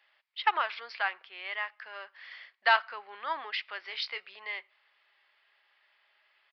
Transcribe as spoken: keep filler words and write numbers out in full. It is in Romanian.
Și am ajuns la încheierea că, dacă un om își păzește bine